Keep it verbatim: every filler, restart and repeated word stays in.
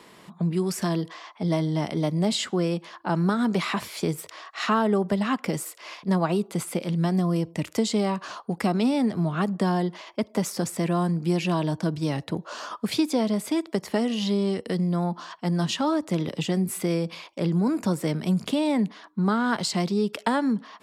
عم بيوصل للنشوة، ما عم بيحفز حاله، بالعكس نوعية السائل المنوي بترتجع، وكمان معدل التستوستيرون بيرجع لطبيعته. وفي دراسات بتفرجي إنه النشاط الجنسي المنتظم إن كان مع شريك أم